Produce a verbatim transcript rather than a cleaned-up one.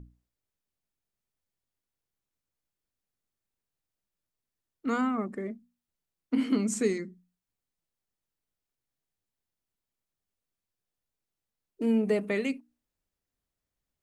Ah, ok. Sí. Mm, De peli.